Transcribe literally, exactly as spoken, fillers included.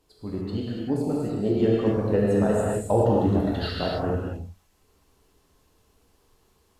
Als Politik muss man sich Medienkompetenz meistens autodidaktisch beibringen.